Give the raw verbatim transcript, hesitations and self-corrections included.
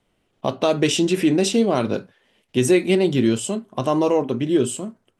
Hatta beşinci filmde şey vardı. Gezegene giriyorsun. Adamlar orada biliyorsun.